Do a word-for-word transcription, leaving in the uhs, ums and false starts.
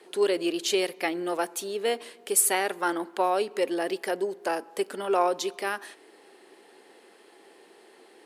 di ricerca innovative che servano poi per la ricaduta tecnologica